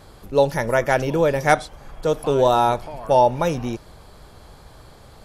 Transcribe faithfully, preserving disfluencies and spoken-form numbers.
ลงแข่งรายการนี้ด้วยนะครับเจ้าตัวฟอร์มไม่ดี